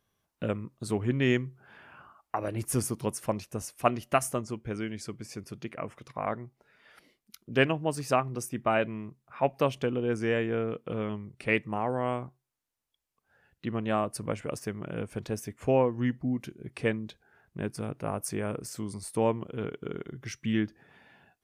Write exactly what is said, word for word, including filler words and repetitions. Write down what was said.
ähm, so hinnehmen. Aber nichtsdestotrotz fand ich das, fand ich das dann so persönlich so ein bisschen zu dick aufgetragen. Dennoch muss ich sagen, dass die beiden Hauptdarsteller der Serie, ähm, Kate Mara, die man ja zum Beispiel aus dem äh, Fantastic Four Reboot äh, kennt, ne, da hat sie ja Susan Storm äh, äh, gespielt,